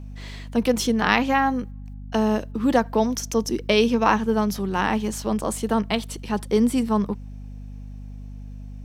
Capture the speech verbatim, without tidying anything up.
dan kun je nagaan uh, hoe dat komt tot je eigen waarde dan zo laag is. Want als je dan echt gaat inzien van